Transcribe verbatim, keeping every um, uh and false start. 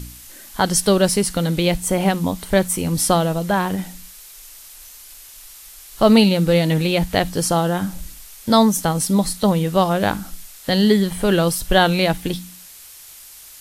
hade stora syskonen begett sig hemåt för att se om Sara var där. Familjen börjar nu leta efter Sara. Någonstans måste hon ju vara. Den livfulla och spralliga flickan.